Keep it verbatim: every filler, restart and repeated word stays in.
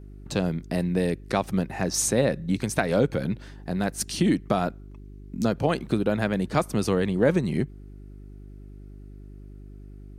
term and the government has said you can stay open, and that's cute, but no point because we don't have any customers or any revenue.